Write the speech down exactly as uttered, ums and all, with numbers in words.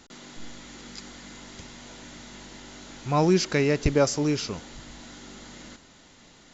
малышка я тебя слышу